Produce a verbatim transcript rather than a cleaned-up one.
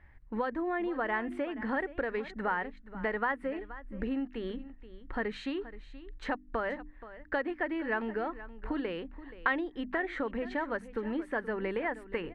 वधू आणि वरांचे घर प्रवेशद्वार, दरवाजे, भिंती, फरशी, छप्पर, कधी कधी रंग, फुले आणि इतर शोभेच्या वस्तूंनी सजवलेले असते.